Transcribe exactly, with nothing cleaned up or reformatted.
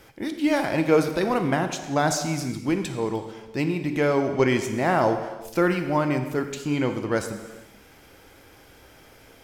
Yeah, and it goes, if they want to match last season's win total, they need to go what is now thirty-one and thirteen over the rest of